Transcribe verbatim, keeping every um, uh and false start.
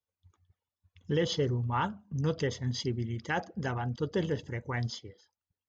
L'ésser humà no té sensibilitat davant totes les freqüències.